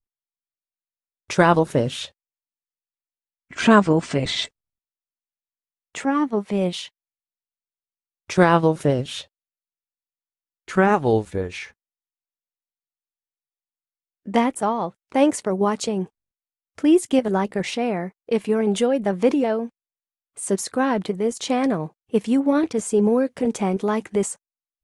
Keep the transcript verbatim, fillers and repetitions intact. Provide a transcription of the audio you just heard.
Travelfish. Travelfish. Travelfish. Travelfish. Travelfish. That's all. Thanks for watching. Please give a like or share if you enjoyed the video. Subscribe to this channel if you want to see more content like this.